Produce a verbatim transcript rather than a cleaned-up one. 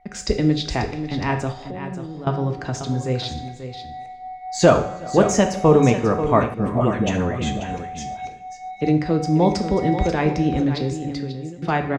text to image tech and adds a whole adds a level of customization. So, what sets PhotoMaker apart from other generation methods? It encodes multiple input I D images into a unified